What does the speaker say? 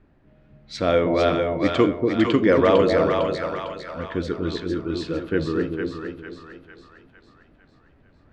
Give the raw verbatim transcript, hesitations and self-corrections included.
So um, we took we took our rowers out because it was it was uh, February.